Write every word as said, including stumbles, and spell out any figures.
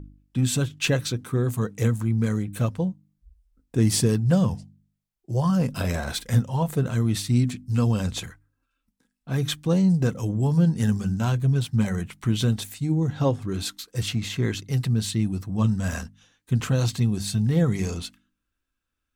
Do such checks occur for every married couple? They said no. Why, I asked, and often I received no answer. I explained that a woman in a monogamous marriage presents fewer health risks as she shares intimacy with one man, contrasting with scenarios